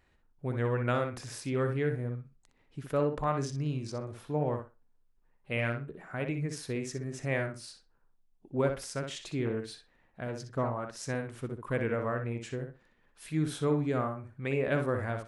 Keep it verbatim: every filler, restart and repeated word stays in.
When there were none to see or hear him, he fell upon his knees on the floor, and, hiding his face in his hands, wept such tears as God send for the credit of our nature, few so young may ever have